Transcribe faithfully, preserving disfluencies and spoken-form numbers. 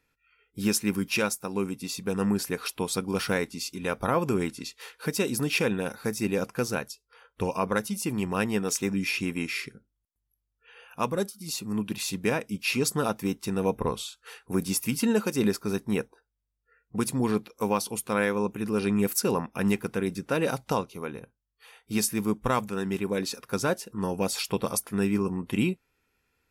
Если вы часто ловите себя на мыслях, что соглашаетесь или оправдываетесь, хотя изначально хотели отказать, то обратите внимание на следующие вещи. Обратитесь внутрь себя и честно ответьте на вопрос: вы действительно хотели сказать «нет»? Быть может, вас устраивало предложение в целом, а некоторые детали отталкивали. Если вы правда намеревались отказать, но вас что-то остановило внутри,